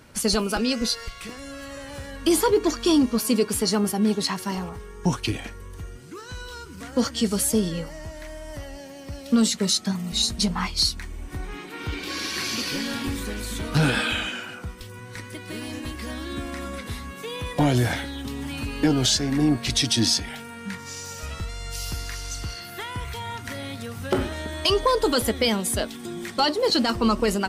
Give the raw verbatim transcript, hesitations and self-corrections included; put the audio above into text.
Sejamos amigos? E sabe por que é impossível que sejamos amigos, Rafael? Por quê? Porque você e eu nos gostamos demais. Olha, eu não sei nem o que te dizer. Enquanto você pensa, pode me ajudar com uma coisa na